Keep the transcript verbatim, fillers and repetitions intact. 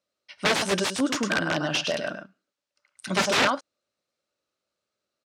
Was würdest du tun an meiner Stelle? Was glaubst